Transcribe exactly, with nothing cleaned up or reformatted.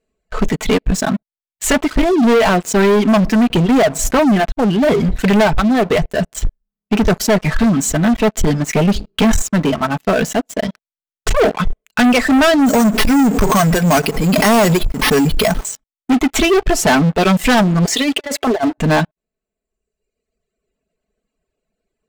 sjuttiotre procent. Strategin blir alltså i mångt och mycket ledstången att hålla i för det löpande arbetet, vilket också ökar chanserna för att teamet ska lyckas med det man har förutsatt sig. två. Engagemang och en tro på content marketing är viktigt för att lyckas. nittiotre procent av de framgångsrika respondenterna